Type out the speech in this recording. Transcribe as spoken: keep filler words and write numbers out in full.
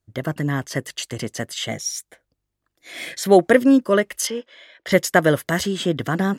devatenáct set čtyřicet šest. Svou první kolekci představil v Paříži dvanáctého